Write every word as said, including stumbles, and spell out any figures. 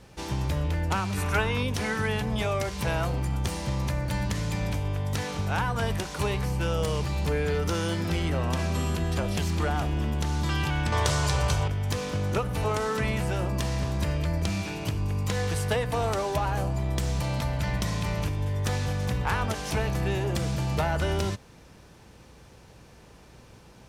I'm a stranger in your town. I like a quick stop where the neon touches ground. Look for a reason to stay for a while. I'm attracted by the